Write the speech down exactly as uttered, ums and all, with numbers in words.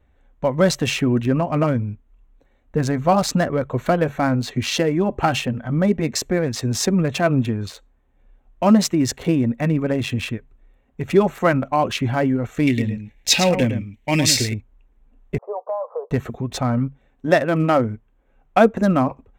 But rest assured, you're not alone. There's a vast network of fellow fans who share your passion and may be experiencing similar challenges. Honesty is key in any relationship. If your friend asks you how you are feeling, tell, tell them honestly. honestly. If you're going through a difficult time, let them know. Opening up